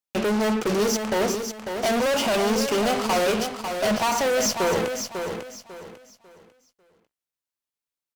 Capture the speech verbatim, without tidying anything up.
neighborhood police post, Anglo-Chinese Junior College, and Pasir Ris Road.